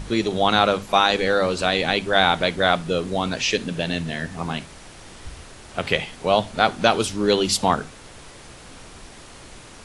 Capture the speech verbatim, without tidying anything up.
the one out of five arrows I, I grabbed, I grabbed the one that shouldn't have been in there. I'm like, okay, well, that, that was really smart.